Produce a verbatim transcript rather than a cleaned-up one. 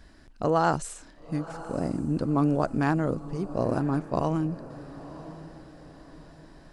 "Alas," he exclaimed, "among what manner of people am I fallen?